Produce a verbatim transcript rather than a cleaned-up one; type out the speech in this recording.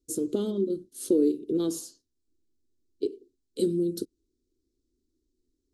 São Paulo? Foi. Nossa, é, é muito.